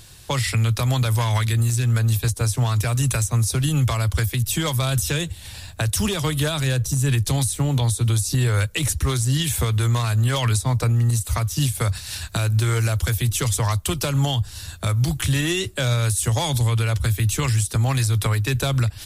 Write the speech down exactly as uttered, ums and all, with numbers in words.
Proche notamment d'avoir organisé une manifestation interdite à Sainte-Soline par la préfecture, va attirer à tous les regards et attiser les tensions dans ce dossier explosif. Demain à Niort, le centre administratif de la préfecture sera totalement bouclé. Sur ordre de la préfecture, justement, les autorités tablent